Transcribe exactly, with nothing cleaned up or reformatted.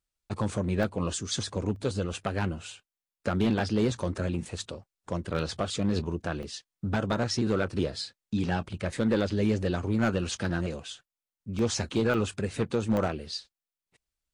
a conformidad con los usos corruptos de los paganos. También las leyes contra el incesto, contra las pasiones brutales, bárbaras idolatrías, y la aplicación de las leyes de la ruina de los cananeos. Dios adquiera los preceptos morales.